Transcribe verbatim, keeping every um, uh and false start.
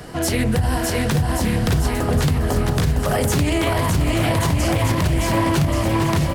Тебя, тебя, тебя, тебя, потерять.